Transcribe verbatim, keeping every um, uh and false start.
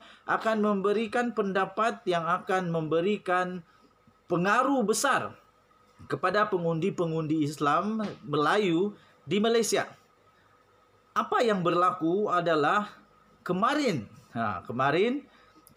akan memberikan pendapat yang akan memberikan pengaruh besar kepada pengundi-pengundi Islam Melayu di Malaysia. Apa yang berlaku adalah kemarin, ha, kemarin